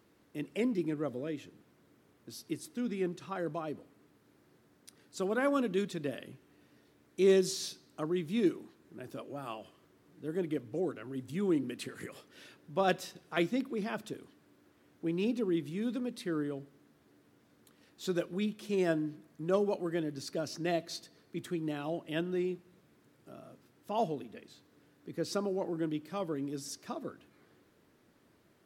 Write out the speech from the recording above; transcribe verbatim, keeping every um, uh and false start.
and ending in Revelation. It's, it's through the entire Bible. So what I want to do today is a review. And I thought, wow, they're going to get bored. I'm reviewing material. But I think we have to. We need to review the material so that we can know what we're going to discuss next between now and the uh, fall holy days. Because some of what we're going to be covering is covered